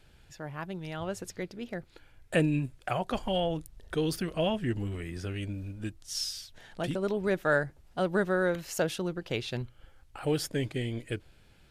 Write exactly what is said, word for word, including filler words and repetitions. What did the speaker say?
Thanks for having me, Elvis. It's great to be here. And alcohol goes through all of your movies. I mean, it's... Like pe- a little river, a river of social lubrication. I was thinking it